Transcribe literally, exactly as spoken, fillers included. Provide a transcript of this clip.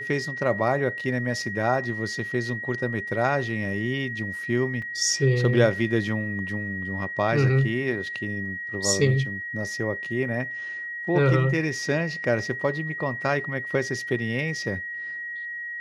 fez um trabalho aqui na minha cidade, você fez um curta-metragem aí de um filme sobre a Sim. vida de um, de um, de um rapaz Uhum. aqui, acho que provavelmente Sim. nasceu aqui, né? Pô, que Aham. interessante, cara. Você pode me contar aí como é que foi essa experiência?